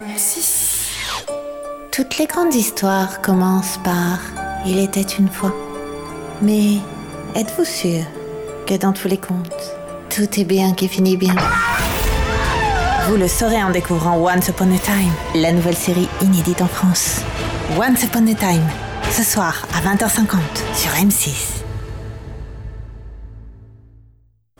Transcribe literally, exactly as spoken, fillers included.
six. Toutes les grandes histoires commencent par « il était une fois ». Mais êtes-vous sûr que dans tous les contes, tout est bien qui finit bien? Vous le saurez en découvrant Once Upon a Time, la nouvelle série inédite en France. Once Upon a Time, ce soir à vingt heures cinquante sur M six.